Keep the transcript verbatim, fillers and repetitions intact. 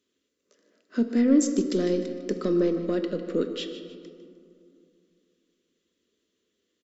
Her parents declined to comment what approach.